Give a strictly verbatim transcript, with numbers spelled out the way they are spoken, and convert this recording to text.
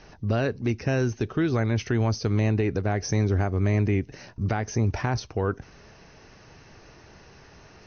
But because the cruise line industry wants to mandate the vaccines or have a mandate vaccine passport,